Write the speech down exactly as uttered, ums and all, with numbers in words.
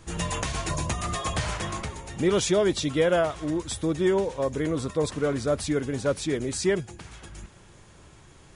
Miloš Jović i Gera u studiju brinu za tonsku realizaciju i organizaciju emisije.